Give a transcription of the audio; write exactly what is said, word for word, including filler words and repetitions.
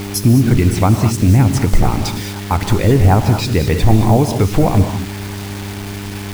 ist nun für den zwanzigsten März geplant. Aktuell härtet der Beton aus, bevor am